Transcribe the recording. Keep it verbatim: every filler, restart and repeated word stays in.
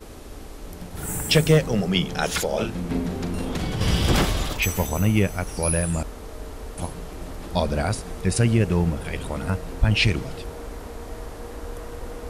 چک عمومی اطفال، شفاخانه اطفال م... آدرس لسه دوم خیرخانه پنشیروت.